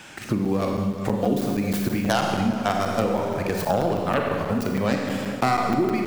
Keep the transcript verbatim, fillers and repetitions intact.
to, um, for most of these to be happening, uh, well, I guess all in our province anyway, uh, would be